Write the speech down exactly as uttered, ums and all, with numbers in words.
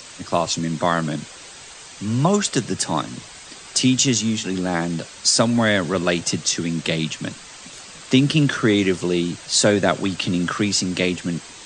the classroom environment. Most of the time, teachers usually land somewhere related to engagement. Thinking creatively so that we can increase engagement